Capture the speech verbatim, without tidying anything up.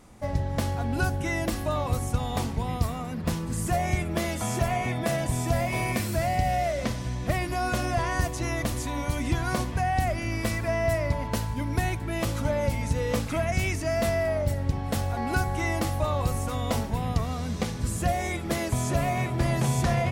I'm looking for someone to save me, save me, save me. Ain't no logic to you, baby. You make me crazy, crazy. I'm looking for someone to save me, save me, save me.